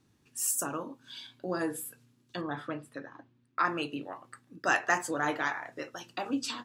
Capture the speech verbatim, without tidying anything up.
subtle was in reference to that. I may be wrong, but that's what I got out of it. Like, every chapter